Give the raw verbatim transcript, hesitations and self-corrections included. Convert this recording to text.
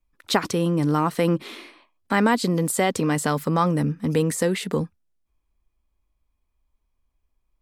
chatting and laughing. I imagined inserting myself among them and being sociable.